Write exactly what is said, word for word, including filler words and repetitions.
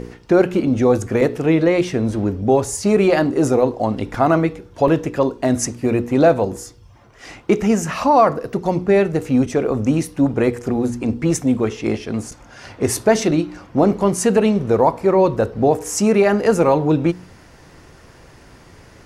Turkey enjoys great relations with both Syria and Israel on economic, political, and security levels. It is hard to compare the future of these two breakthroughs in peace negotiations, especially when considering the rocky road that both Syria and Israel will be